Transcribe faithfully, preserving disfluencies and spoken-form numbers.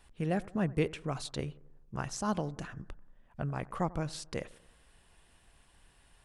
He left my bit rusty, my saddle damp, and my crupper stiff.